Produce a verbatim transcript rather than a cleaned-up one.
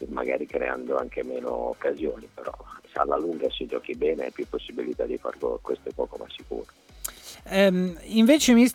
magari creando anche meno occasioni, però se alla lunga si giochi bene hai più possibilità di far gol, questo è poco ma sicuro. Um, invece